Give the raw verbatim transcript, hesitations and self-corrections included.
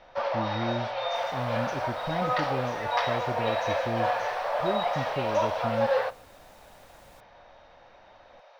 we use. Um, if you're trying to figure out what psychedelics this is, please consider this one.